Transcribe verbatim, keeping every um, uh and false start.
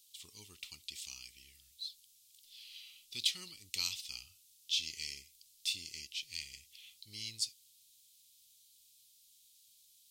for over twenty-five years. The term Gatha, G A T H A, means